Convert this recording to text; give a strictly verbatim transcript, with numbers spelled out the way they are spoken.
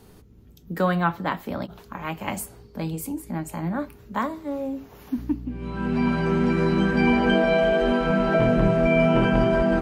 going off of that feeling. All right, guys, play Hastings, and I'm signing off. Bye.